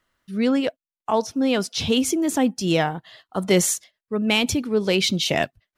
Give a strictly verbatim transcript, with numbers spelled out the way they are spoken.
really ultimately I was chasing this idea of this romantic relationship